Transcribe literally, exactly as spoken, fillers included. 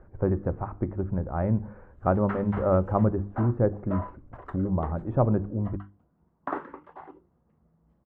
mir fällt jetzt der Fachbegriff nicht ein. Gerade im Moment äh, kann man das zusätzlich zumachen, ist aber nicht unbedingt.